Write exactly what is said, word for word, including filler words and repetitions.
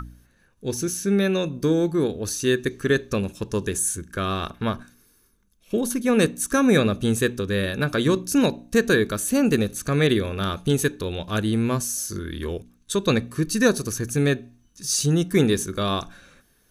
おすすめの道具を教えてくれとのことですが、まあ、宝石をね、掴むようなピンセットで、なんかよっつの手というか線でね、掴めるようなピンセットもありますよ。ちょっとね、口ではちょっと説明しにくいんですが、